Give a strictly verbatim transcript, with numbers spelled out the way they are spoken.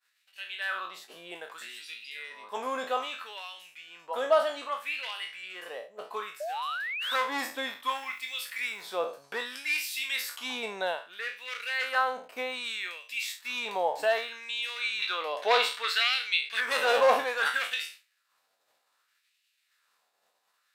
tremila euro di skin, così sì, su dei piedi. Come unico amico ha un bimbo. Come immagine di profilo ha le birre. Alcolizzato. Ho visto il tuo ultimo screenshot. Bellissime skin. Le vorrei anche io. Ti stimo. Sei il mio idolo. Puoi sposarmi? Poi vedo le medaglie.